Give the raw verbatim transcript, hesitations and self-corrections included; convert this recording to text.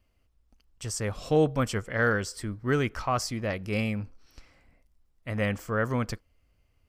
just a whole bunch of errors to really cost you that game. And then for everyone to